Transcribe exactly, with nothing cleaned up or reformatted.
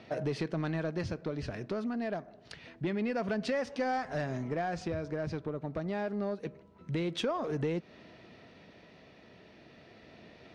de cierta manera desactualizada. De todas maneras, bienvenida Francesca, eh, gracias, gracias por acompañarnos. De hecho, de